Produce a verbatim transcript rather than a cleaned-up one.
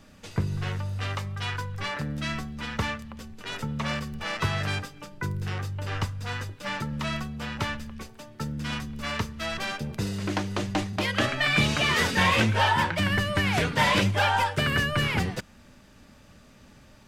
Jamaica, Jamaica.